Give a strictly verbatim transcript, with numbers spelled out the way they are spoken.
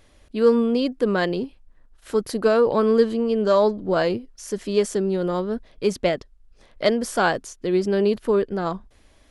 You will need the money, for to go on living in the old way, Sofia Semyonova, is bad. And besides, there is no need for it now.